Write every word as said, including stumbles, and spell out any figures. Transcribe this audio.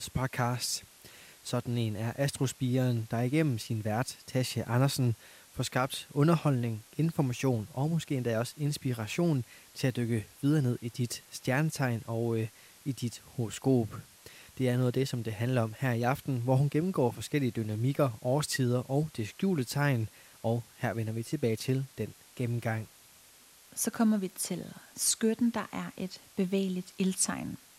Sparkast. Sådan en er astrospiren, der igennem sin vært, Tasje Andersen, får skabt underholdning, information og måske endda også inspiration til at dykke videre ned i dit stjernetegn og øh, i dit horoskop. Det er noget af det, som det handler om her i aften, hvor hun gennemgår forskellige dynamikker, årstider og det skjulte tegn, og her vender vi tilbage til den gennemgang. Så kommer vi til skytten, der er et bevægeligt ildtegn.